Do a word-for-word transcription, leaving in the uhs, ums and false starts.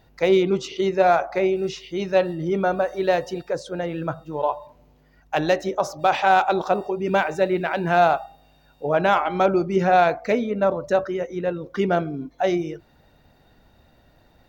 كي نجحذ كي نشحذ الهمم إلى تلك السنن المهجورة التي أصبح الخلق بمعزل عنها، ونعمل بها كي نرتقي إلى القمم أي